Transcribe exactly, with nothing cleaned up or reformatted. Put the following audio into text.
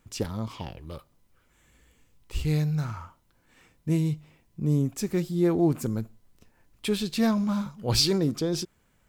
讲好了。天哪，你你这个业务怎么就是这样吗？我心里真是